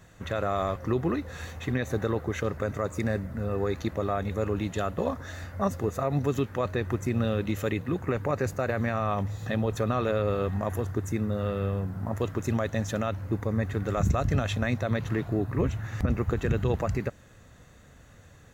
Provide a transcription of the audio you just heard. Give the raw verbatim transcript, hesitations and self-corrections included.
a clubului și nu este deloc ușor pentru a ține o echipă la nivelul ligii a doua. Am spus, am văzut poate puțin diferit lucrurile, poate starea mea emoțională a fost puțin, am fost puțin mai tensionat după meciul de la Slatina și înaintea meciului cu Cluj, pentru că cele două partide